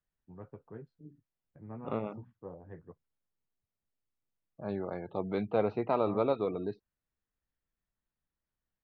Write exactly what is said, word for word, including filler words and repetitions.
مرتب كويس، ان انا اه. اشوف هجرة. ايوه ايوه، طب انت رسيت على اه البلد ولا لسه؟